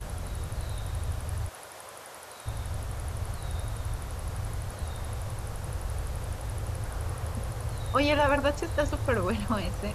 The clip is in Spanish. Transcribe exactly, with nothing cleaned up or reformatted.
Oye, la verdad sí está súper bueno ese.